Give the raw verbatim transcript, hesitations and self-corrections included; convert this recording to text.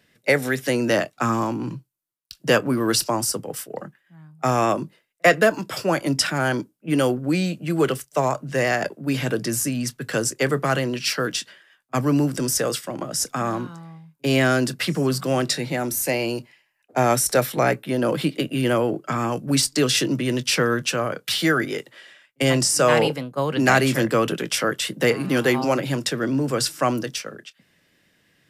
everything that um, that we were responsible for. Wow. Um, at that point in time, you know, we you would have thought that we had a disease because everybody in the church uh, removed themselves from us. Um, wow. And people was going to him saying uh, stuff like, you know, he, you know, uh, we still shouldn't be in the church, uh, period. And like so not even go to not even church. go to the church. They, wow. you know, they wanted him to remove us from the church.